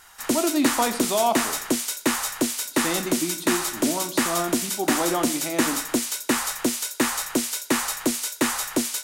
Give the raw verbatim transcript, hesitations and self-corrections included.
What do these places offer? Sandy beaches, warm sun, people to wait on you hand in